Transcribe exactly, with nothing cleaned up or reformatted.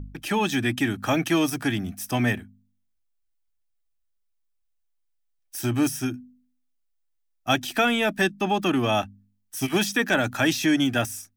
享受できる環境づくりに努める。潰す。空き缶やペットボトルは潰してから回収に出す。